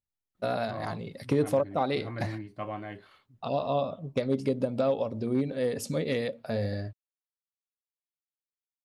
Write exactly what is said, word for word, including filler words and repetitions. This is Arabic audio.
ده اه، يعني اكيد اتفرجت محمد عليه. محمد هنيدي طبعا، ايوه. اه اه، جميل جدا بقى. واردوين آه اسمه ايه آه آه،